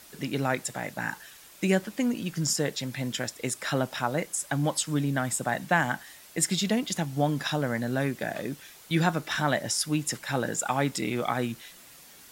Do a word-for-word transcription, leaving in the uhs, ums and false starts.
that you liked about that. The other thing that you can search in Pinterest is color palettes. And what's really nice about that is because you don't just have one color in a logo, you have a palette, a suite of colors. I do. I